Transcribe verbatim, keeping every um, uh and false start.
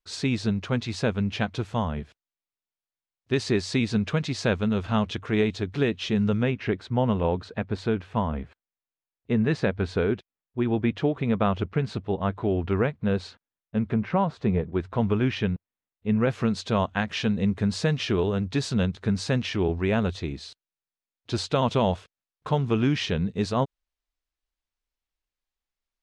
Season twenty-seven Chapter five. This is Season twenty-seven of How to Create a Glitch in the Matrix Monologues Episode five. In this episode, we will be talking about a principle I call directness, and contrasting it with convolution, in reference to our action in consensual and dissonant consensual realities. To start off, convolution is